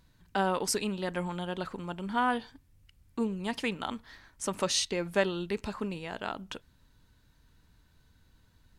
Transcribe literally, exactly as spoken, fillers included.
Uh, och så inleder hon en relation med den här unga kvinnan som först är väldigt passionerad.